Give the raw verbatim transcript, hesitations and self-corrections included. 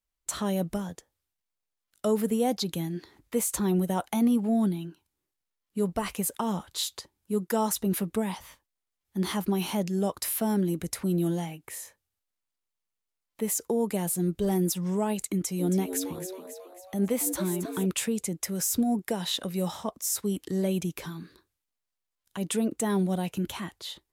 tie a bud. Over the edge again, this time without any warning. Your back is arched, you're gasping for breath, and have my head locked firmly between your legs. This orgasm blends right into your into next your one, next one, and this time I'm treated to a small gush of your hot, sweet lady cum. I drink down what I can catch,